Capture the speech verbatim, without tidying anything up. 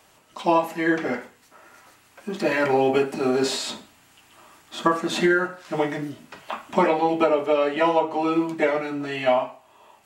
cloth here to just to add a little bit to this surface here, and we can put a little bit of uh, yellow glue down in the uh,